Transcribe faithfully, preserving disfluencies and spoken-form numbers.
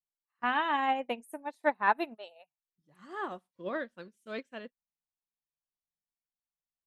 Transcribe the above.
Hi, thanks so much for having me. Yeah, of course. I'm so excited.